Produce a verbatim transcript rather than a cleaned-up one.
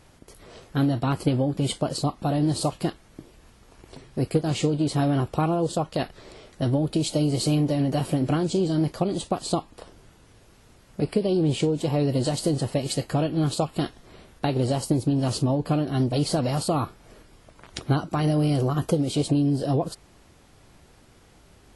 and the battery voltage splits up around the circuit. We could have showed you how in a parallel circuit the voltage stays the same down the different branches and the current splits up. We could have even showed you how the resistance affects the current in a circuit. Big resistance means a small current and vice versa. That, by the way, is Latin, which just means it works